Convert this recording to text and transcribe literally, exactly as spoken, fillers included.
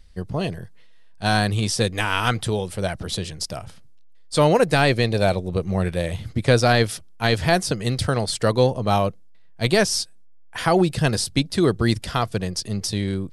your planner. Uh, and he said, nah, I'm too old for that precision stuff. So I want to dive into that a little bit more today because I've I've had some internal struggle about, I guess, how we kind of speak to or breathe confidence into